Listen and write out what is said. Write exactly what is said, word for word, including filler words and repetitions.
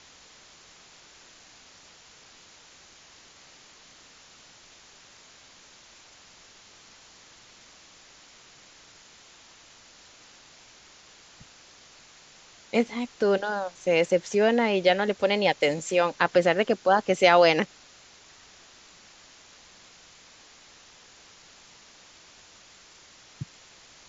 Exacto, uno se decepciona y ya no le pone ni atención, a pesar de que pueda que sea buena.